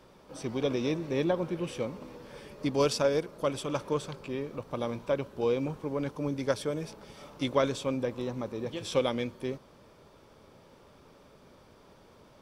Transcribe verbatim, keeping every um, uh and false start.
se pudiera leer, leer la Constitución y poder saber cuáles son las cosas que los parlamentarios podemos proponer como indicaciones y cuáles son de aquellas materias que solamente